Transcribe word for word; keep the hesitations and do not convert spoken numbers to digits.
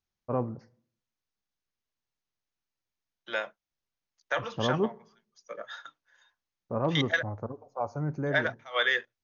طرابلس. لا، مش طرابلس مش عارف طرابلس. عاصمة الصراحة. في طرابلس، قلق. مع طرابلس عاصمة قلق ليبيا. حواليها.